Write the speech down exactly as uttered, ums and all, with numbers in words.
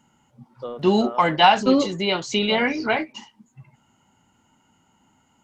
Do or does, which is the auxiliary, right?